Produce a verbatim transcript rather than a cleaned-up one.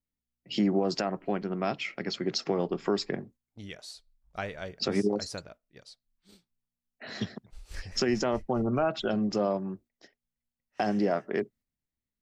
he was down a point in the match. I guess we could spoil the first game. Yes, I I, so he I said that. Yes. So he's down a point in the match, and um, and yeah, it